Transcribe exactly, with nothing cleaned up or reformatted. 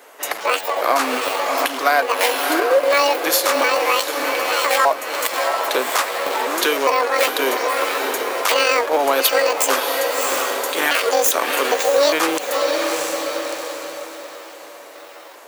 Um, I'm glad this is my part to do what I do. Always want to get out something for the community.